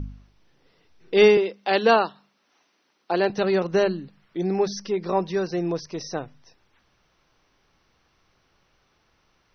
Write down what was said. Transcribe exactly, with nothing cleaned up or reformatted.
Et elle a à l'intérieur d'elle une mosquée grandiose et une mosquée sainte.